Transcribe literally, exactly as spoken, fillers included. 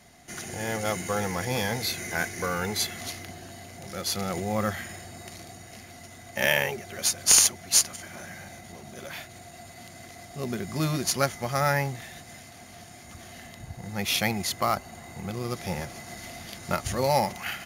And without burning my hands, that burns. About some of that water. And get the rest of that soapy stuff out of there. A little bit of, a little bit of glue that's left behind. A nice shiny spot in the middle of the pan. Not for long.